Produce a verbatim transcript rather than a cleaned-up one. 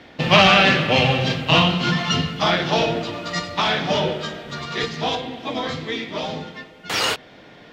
Hi-ho, hum, hi-ho, hi-ho, it's home from earth we go.